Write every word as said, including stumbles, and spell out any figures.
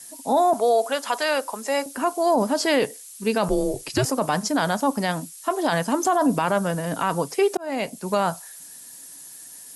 어, 뭐, 그래도 다들 검색하고, 사실 우리가 뭐 기자 수가 많지는 않아서 그냥 사무실 안에서 한 사람이 말하면은, 아, 뭐 트위터에 누가